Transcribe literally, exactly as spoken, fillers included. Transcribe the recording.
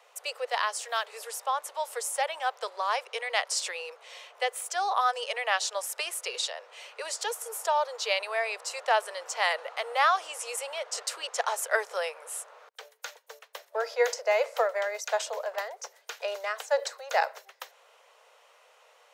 Speak with the astronaut who's responsible for setting up the live internet stream that's still on the International Space Station. It was just installed in January of two thousand ten, and now he's using it to tweet to us Earthlings. We're here today for a very special event, a NASA Tweet Up.